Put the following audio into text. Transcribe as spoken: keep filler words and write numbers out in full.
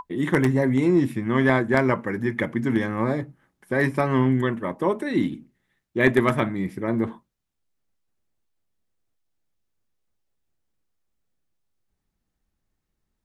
Híjole, ya bien, y si no, ya, ya la perdí el capítulo, ya no da. Pues ahí están un buen ratote y, y ahí te vas administrando.